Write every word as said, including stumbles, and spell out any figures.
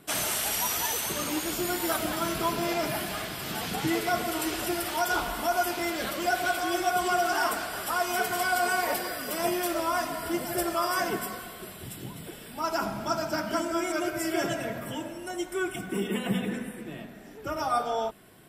水しぶきが非常に飛んでいる。ティーカップの水しぶきまだまだ出ている。皆さんじゅうごのまだだ。愛が止まらない。英雄の愛生きてる場合まだまだ若干空気が出ている。こんなに空気って入れられるんですね。ただあの